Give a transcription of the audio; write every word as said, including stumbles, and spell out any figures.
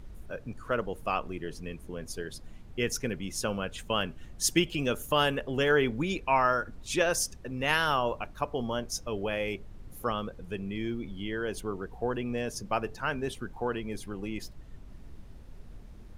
uh, incredible thought leaders and influencers. It's going to be so much fun. Speaking of fun, Larry, we are just now a couple months away from the new year as we're recording this. And by the time this recording is released,